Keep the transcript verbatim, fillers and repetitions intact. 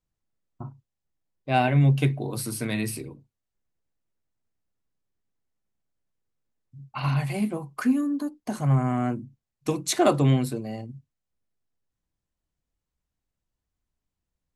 あ、いや、あれも結構おすすめですよ。あれ、ろくよんだったかな。どっちかだと思うんですよね。